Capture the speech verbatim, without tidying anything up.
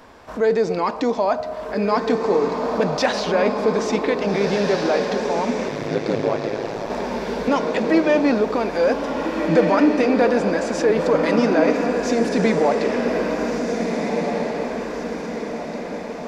where it is not too hot and not too cold, but just right for the secret ingredient of life to form, liquid water. Now, everywhere we look on Earth, the one thing that is necessary for any life seems to be water.